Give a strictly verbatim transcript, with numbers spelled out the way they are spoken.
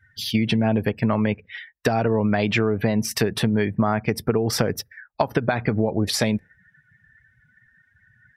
huge amount of economic data or major events to, to move markets, but also it's off the back of what we've seen